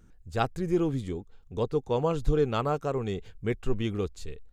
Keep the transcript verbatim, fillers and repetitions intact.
যাত্রীদের অভিযোগ, গত কমাস ধরে নানা কারণে মেট্রো বিগড়োচ্ছে